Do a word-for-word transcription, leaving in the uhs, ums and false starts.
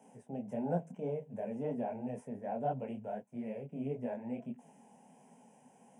इसमें जन्नत के दर्जे जानने से ज़्यादा बड़ी बात यह है कि ये जानने की